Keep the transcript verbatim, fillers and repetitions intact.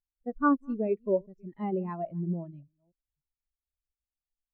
The party rode forth at an early hour in the morning.